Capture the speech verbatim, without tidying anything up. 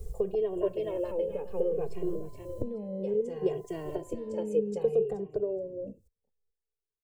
คนที่เราคนที่เรารักแบบเขาแบบฉันอยากจะอยากจะตัดสินใจประสบการณ์ตรง